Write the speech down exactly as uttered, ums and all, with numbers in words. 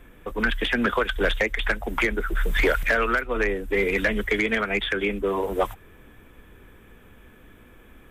Vacunas que sean mejores que las que hay, que están cumpliendo su función. A lo largo del de, de año que viene van a ir saliendo vacunas.